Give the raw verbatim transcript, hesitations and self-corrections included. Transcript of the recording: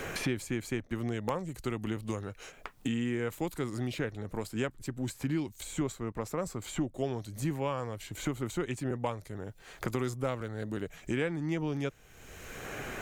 все-все-все пивные банки, которые были в доме. И фотка замечательная просто. Я, типа, устелил все свое пространство, всю комнату, диван вообще, все-все-все этими банками, которые сдавленные были. И реально не было ни...